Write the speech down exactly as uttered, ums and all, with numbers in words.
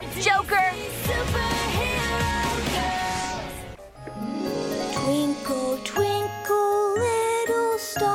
Joker! Twinkle, twinkle, little star.